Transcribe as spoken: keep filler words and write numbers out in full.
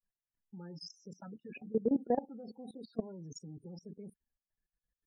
mas você sabe que eu cheguei bem perto das construções, assim, então você tem